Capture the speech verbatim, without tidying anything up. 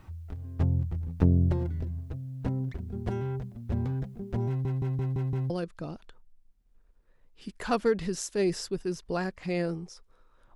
All I've got. He covered his face with his black hands,